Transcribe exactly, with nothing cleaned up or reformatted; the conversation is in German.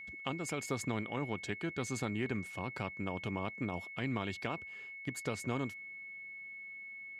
Anders als das neun Euro Ticket, das es an jedem Fahrkartenautomaten auch einmalig gab, gibt's das neunundvierzig